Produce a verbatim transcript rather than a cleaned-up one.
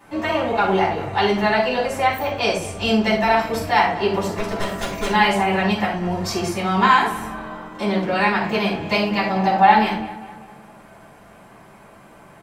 El vocabulario. Al entrar aquí lo que se hace es intentar ajustar y por supuesto perfeccionar esa herramienta muchísimo más. En el programa tienen técnica contemporánea